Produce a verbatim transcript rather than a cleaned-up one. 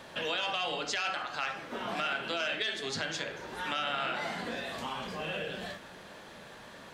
我要把我家打开，那么对，愿主成全，那么。